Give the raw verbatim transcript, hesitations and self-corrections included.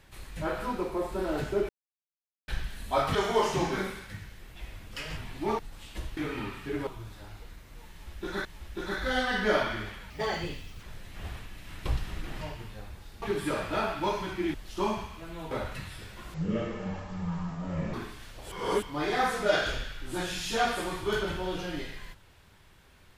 Отсюда постановить. От того, чтобы вот вернуть, переводиться. Да, да какая нога, блин? Да, Лид. Ты взял, да? Вот мы перед... Что? Моя задача защищаться вот в этом положении.